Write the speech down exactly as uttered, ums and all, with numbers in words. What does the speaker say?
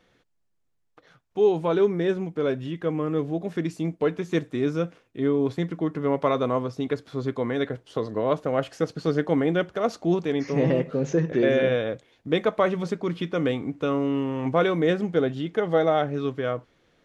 Pô, valeu mesmo pela dica, mano. Eu vou conferir sim, pode ter certeza. Eu sempre curto ver uma parada nova assim que as pessoas recomendam, que as pessoas gostam. Eu acho que se as pessoas recomendam é porque elas curtem, né? É, Então, com certeza. é bem capaz de você curtir também. Então, valeu mesmo pela dica. Vai lá resolver a